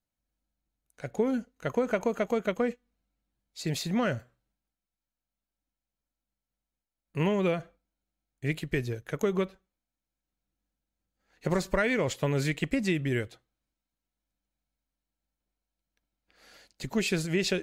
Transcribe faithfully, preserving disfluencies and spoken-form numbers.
Какую? Какой, какой, какой, какой? семьдесят седьмое? Ну да. Википедия. Какой год? Я просто проверил, что он из Википедии берет. Текущая вещь,